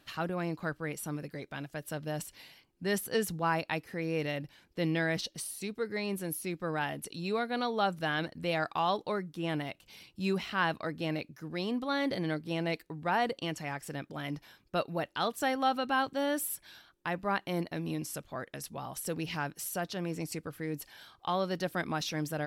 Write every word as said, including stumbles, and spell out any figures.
How do I incorporate some of the great benefits of this? This is why I created the Nourish Super Greens and Super Reds. You are going to love them. They are all organic. You have organic green blend and an organic red antioxidant blend. But what else I love about this? I brought in immune support as well. So we have such amazing superfoods, all of the different mushrooms that are